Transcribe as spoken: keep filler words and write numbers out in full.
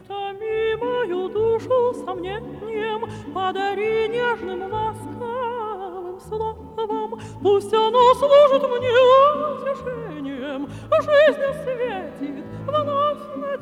Томи мою душу сомнением, подари нежным ласкавым словом, пусть оно служит мне утешением, жизнь светит вновь.